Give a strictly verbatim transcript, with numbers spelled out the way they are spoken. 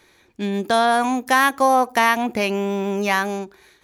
唔當家個耕田人。